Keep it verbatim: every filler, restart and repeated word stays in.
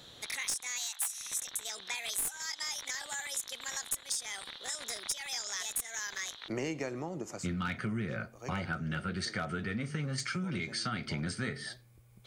The crash diet. Stick to the old berries. Alright mate, no worries. Give my love to Michelle. Will do. Cheerio lad. Yeah, ta-ra mate. Mais également de façon... In my career, I have never discovered anything as truly exciting as this.